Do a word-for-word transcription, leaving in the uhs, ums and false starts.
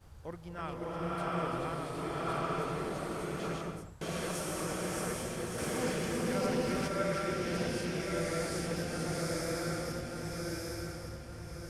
Oryginalny.